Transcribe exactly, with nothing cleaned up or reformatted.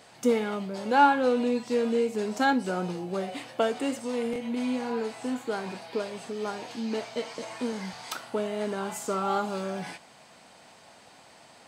Damn, man, I don't need to need some time's on the way, but this will hit me. I look this like a place like me when I saw her.